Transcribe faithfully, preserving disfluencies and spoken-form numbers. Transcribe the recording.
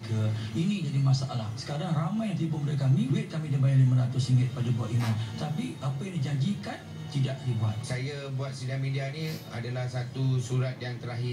Ini jadi masalah. Sekarang ramai yang tipu mereka kami, duit kami dia bayar lima ratus ringgit pada buat imam. Tapi apa yang dijanjikan tidak dibuat. Saya buat sidang media ni adalah satu surat yang terakhir